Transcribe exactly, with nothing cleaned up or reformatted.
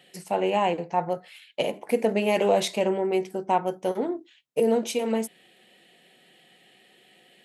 Eu falei: "Ai, eu estava" é porque também era eu acho que era um momento que eu estava tão eu não tinha mais